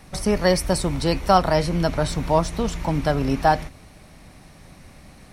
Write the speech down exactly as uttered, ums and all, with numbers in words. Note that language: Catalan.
Consta i resta subjecte al règim de pressupostos, comptabilitat